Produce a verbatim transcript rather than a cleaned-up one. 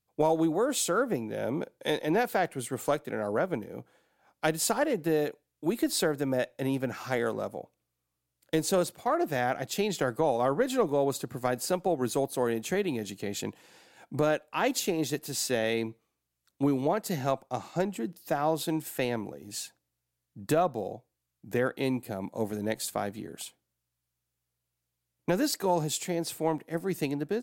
While we were serving them, and, and that fact was reflected in our revenue, I decided that we could serve them at an even higher level. And so as part of that, I changed our goal. Our original goal was to provide simple results-oriented trading education, but I changed it to say we want to help one hundred thousand families double their income over the next five years. Now, this goal has transformed everything in the business.